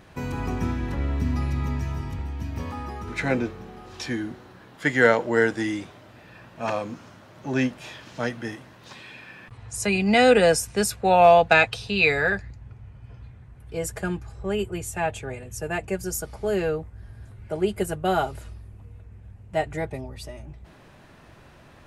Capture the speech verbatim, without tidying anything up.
We're trying to, to figure out where the um, leak might be. So you notice this wall back here is completely saturated. So that gives us a clue the leak is above that dripping we're seeing.